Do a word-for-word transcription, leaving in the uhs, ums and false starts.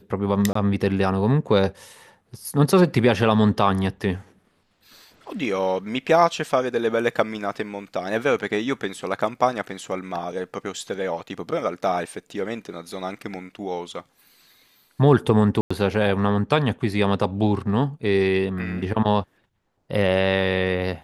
proprio Van, Vanvitelliano. Comunque, s- non so se ti piace la montagna a te. Oddio, mi piace fare delle belle camminate in montagna, è vero perché io penso alla campagna, penso al mare, è proprio stereotipo, però in realtà è effettivamente una zona anche montuosa. Molto montuosa, c'è una montagna qui si chiama Taburno e mh, Mm. diciamo è,